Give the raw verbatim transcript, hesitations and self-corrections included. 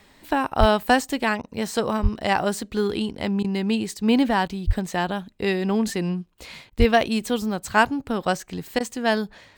Før, og første gang jeg så ham er også blevet en af mine mest mindeværdige koncerter øh, nogensinde. Det var i to tusind og tretten på Roskilde Festival,